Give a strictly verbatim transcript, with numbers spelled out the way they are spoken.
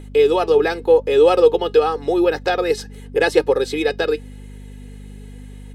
Eduardo Blanco. Eduardo, ¿cómo te va? Muy buenas tardes. Gracias por recibir a Tarde.